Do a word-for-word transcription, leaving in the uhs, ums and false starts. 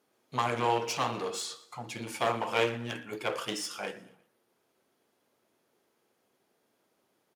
My lord Chandos, quand une femme règne, le caprice règne.